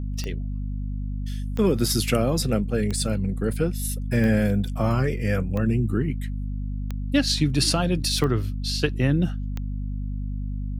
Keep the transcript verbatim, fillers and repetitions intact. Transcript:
table. Hello, this is Giles, and I'm playing Simon Griffith, and I am learning Greek. Yes, you've decided to sort of sit in